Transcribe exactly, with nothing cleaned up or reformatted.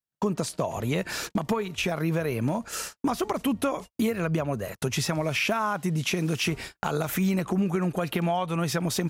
conta storie, ma poi ci arriveremo. Ma soprattutto ieri l'abbiamo detto, ci siamo lasciati dicendoci alla fine comunque in un qualche modo noi siamo sempre